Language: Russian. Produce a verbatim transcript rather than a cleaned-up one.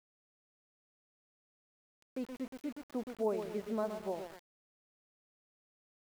Ты чуть-чуть тупой, без мозгов.